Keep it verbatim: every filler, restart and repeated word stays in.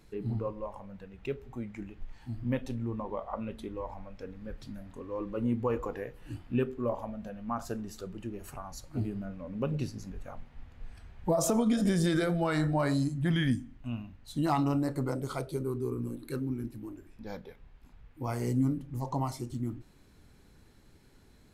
tey mu doon loo xamante ni képp kuy jullit métti lu na ko am na ci loo xamante ni métti nañ ko lool ba ñuy boycotté lépp loo xamante ni marchandise la bu jógee France ak yu mel noonu ban gis-gis nga ci am waaw sama gis-gis yi de mooy mooy jullit yi suñu àndoon nekk benn di xàccandoo dóorandoo kenn mënu leen ci monde bi waaye ñun dafa commencé ci ñun